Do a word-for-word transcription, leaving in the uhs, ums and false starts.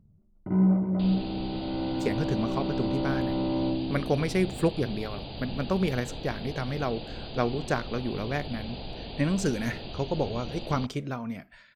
เสียงเขาถึงมาเคาะประตูที่บ้านนะมันคงไม่ใช่ฟลุกอย่างเดียวหรอกมันมันต้องมีอะไรสักอย่างที่ทำให้เราเรารู้จักเราอยู่ละแวกนั้นในหนังสือนะเขาก็บอกว่าเฮ้ยความคิดเราเนี่ย